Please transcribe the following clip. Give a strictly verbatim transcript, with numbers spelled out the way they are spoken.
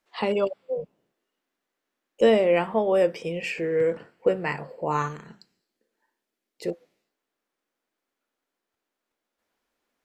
还有对，然后我也平时会买花，就